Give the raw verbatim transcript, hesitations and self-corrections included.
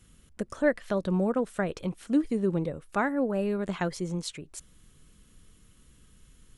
The clerk felt a mortal fright and flew through the window, far away over the houses and streets.